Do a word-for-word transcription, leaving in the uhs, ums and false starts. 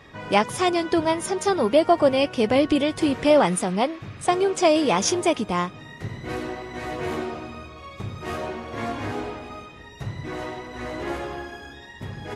약 사 년 동안 삼천오백억 원의 개발비를 투입해 완성한 쌍용차의 야심작이다.